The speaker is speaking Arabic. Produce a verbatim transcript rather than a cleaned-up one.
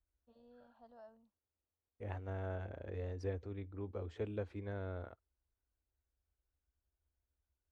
ايه حلو قوي. احنا يعني زي ما تقولي جروب او شله فينا